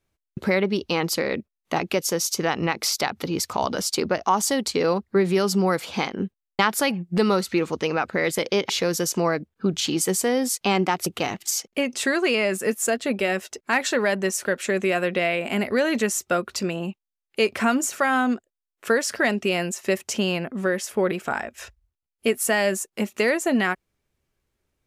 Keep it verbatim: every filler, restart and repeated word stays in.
prayer to be answered that gets us to that next step that he's called us to, but also too reveals more of him. That's like the most beautiful thing about prayer is that it shows us more of who Jesus is, and that's a gift. It truly is. It's such a gift. I actually read this scripture the other day, and it really just spoke to me. It comes from First Corinthians fifteen, verse forty-five. It says, if there is a natural